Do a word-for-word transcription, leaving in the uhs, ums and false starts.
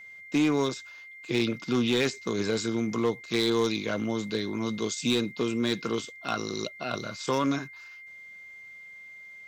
activos, que incluye esto, es hacer un bloqueo, digamos, de unos doscientos metros al, a la zona,